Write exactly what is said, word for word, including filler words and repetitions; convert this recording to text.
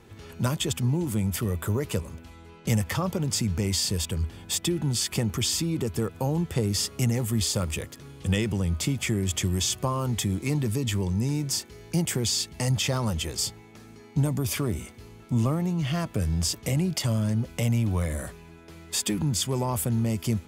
not just moving through a curriculum. In a competency-based system, students can proceed at their own pace in every subject, enabling teachers to respond to individual needs, interests, and challenges. Number three, learning happens anytime, anywhere. Students will often make